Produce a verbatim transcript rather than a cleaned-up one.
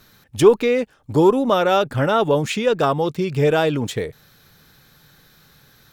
જો કે, ગોરુમારા ઘણા વંશીય ગામોથી ઘેરાયેલું છે.